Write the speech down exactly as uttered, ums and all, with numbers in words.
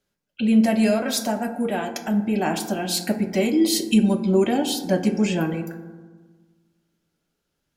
L'interior està decorat amb pilastres, capitells i motlures de tipus jònic.